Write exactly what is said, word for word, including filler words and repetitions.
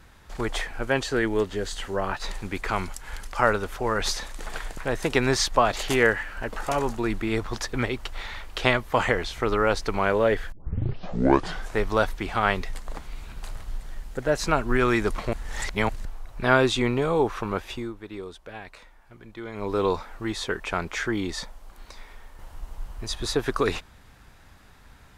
which eventually will just rot and become part of the forest. But I think in this spot here, I'd probably be able to make campfires for the rest of my life. What they've left behind. But that's not really the point, you know. Now, as you know from a few videos back, I've been doing a little research on trees, and specifically